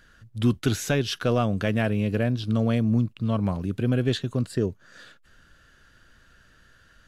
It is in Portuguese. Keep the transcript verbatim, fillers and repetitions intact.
do terceiro escalão ganharem a grandes não é muito normal. E a primeira vez que aconteceu